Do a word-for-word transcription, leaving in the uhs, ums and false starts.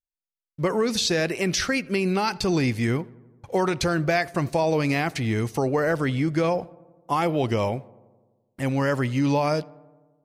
But Ruth said, "Entreat me not to leave you or to turn back from following after you, for wherever you go, I will go, and wherever you lodge,